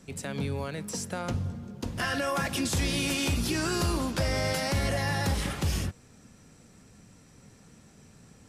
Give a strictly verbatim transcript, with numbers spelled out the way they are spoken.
Anytime you want it to stop, I know I can treat you better.